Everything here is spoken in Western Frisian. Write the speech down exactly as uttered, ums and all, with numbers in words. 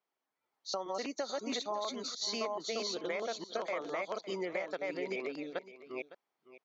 Sa'n tritich húshâldens sieten sonder wetter troch in lek yn de wetterwierking.